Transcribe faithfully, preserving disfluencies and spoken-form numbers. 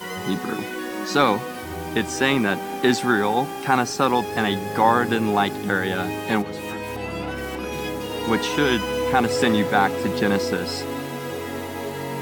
Hebrew. So it's saying that Israel kind of settled in a garden-like area and was fruitful and multiplied, which should kind of send you back to Genesis